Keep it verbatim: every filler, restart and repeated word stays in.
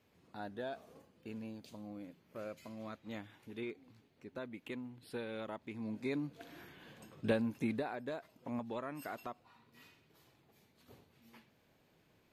ada ini penguat, penguatnya. Jadi kita bikin serapih mungkin dan tidak ada pengeboran ke atap.